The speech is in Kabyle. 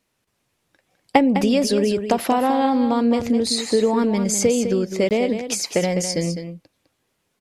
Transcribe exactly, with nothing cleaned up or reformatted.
Amedyaz ur yeṭṭafar ara nḍamat n usefru amensay d udrar deg yisefra-nsen.